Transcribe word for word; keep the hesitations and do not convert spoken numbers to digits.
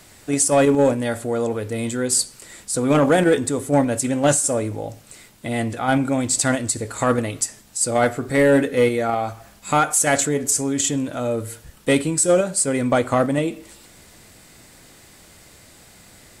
soluble and therefore a little bit dangerous. So we want to render it into a form that's even less soluble, and I'm going to turn it into the carbonate. So I prepared a uh, hot saturated solution of baking soda, sodium bicarbonate,